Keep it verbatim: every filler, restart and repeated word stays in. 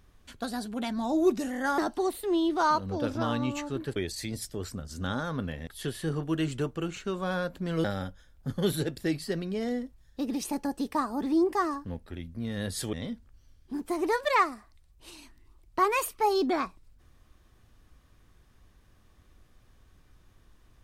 To zas bude moudro. A posmívá no, pořád. No tak Máničko, to je synstvo snad znám, ne? Co se ho budeš doprošovat, milá? Zeptej se mě. I když se to týká Horvínka. No klidně, svoje. No tak dobrá. Pane Spejble.